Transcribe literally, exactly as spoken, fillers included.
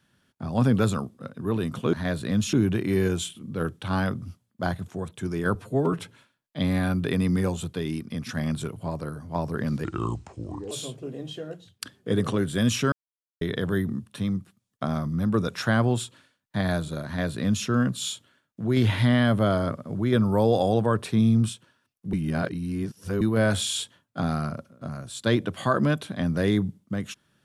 Uh, one thing that doesn't really include has insured is their time back and forth to the airport and any meals that they eat in transit while they're while they're in the airport. Does it also include insurance? It includes insurance. Every team uh, member that travels has uh, has insurance. We have uh, we enroll all of our teams. We uh, the U S Uh, uh, State Department, and they make sure